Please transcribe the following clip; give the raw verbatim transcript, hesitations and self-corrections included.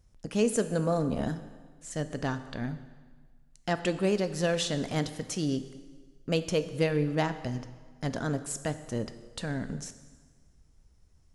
"A case of pneumonia," said the doctor, "after great exertion and fatigue, may take very rapid and unexpected turns."